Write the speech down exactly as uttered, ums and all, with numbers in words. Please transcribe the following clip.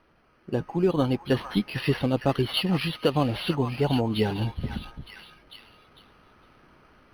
La couleur dans les plastiques fait son apparition juste avant la Seconde Guerre mondiale.